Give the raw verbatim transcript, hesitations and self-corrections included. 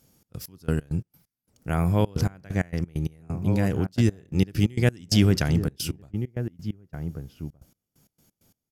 负责人，然后他大概每年应该，我记得你的频率应该是一季会讲一本书吧？频率应该是一季会讲一本书吧？